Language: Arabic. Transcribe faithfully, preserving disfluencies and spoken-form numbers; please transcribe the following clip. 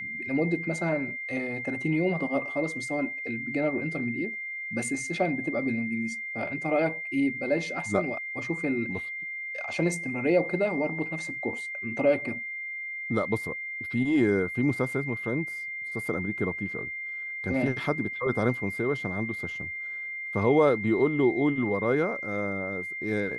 لمده مثلا آه، ثلاثين يوم هتخلص مستوى البيجنر والانترميديت، بس السيشن بتبقى بالانجليزي. فانت رايك ايه؟ بلاش احسن لا، و- واشوف ال... بص. عشان استمراريه وكده، واربط نفسي بكورس؟ انت رايك كده؟ لا، بص بقى. في في مسلسل اسمه فريندز، مسلسل امريكي لطيف قوي. كان في تمام. حد بيحاول يتعلم فرنساوي عشان عنده سيشن، فهو بيقول له قول ورايا آه